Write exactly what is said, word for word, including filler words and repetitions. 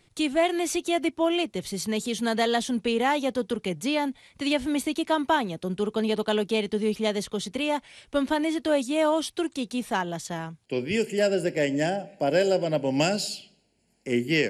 Κυβέρνηση και αντιπολίτευση συνεχίζουν να ανταλλάσσουν πυρά για το Τουρκετζίαν, τη διαφημιστική καμπάνια των Τούρκων για το καλοκαίρι του δύο χιλιάδες είκοσι τρία, που εμφανίζει το Αιγαίο ως τουρκική θάλασσα. Το δύο χιλιάδες δεκαεννιά παρέλαβαν από εμάς Αιγαίο.